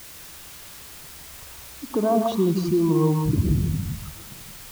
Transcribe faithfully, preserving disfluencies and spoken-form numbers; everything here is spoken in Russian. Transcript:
Трачный символ.